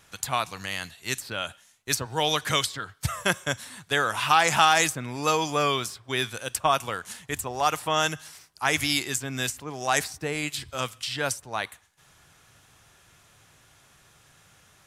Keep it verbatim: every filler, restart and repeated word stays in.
the toddler, man, it's a, it's a roller coaster. There are high highs and low lows with a toddler. It's a lot of fun. Ivy is in this little life stage of just like